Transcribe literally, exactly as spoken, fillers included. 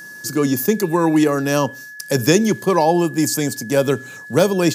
ago, you think of where we are now, and then you put all of these things together. Revelation